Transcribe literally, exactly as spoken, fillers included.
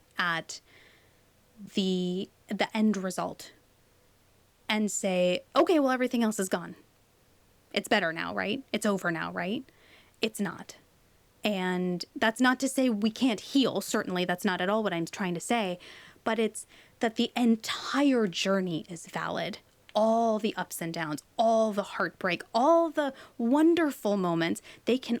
at the the end result and say, okay, well, everything else is gone. It's better now, right? It's over now, right? It's not. And that's not to say we can't heal. Certainly, that's not at all what I'm trying to say. But it's that the entire journey is valid. All the ups and downs, all the heartbreak, all the wonderful moments, they can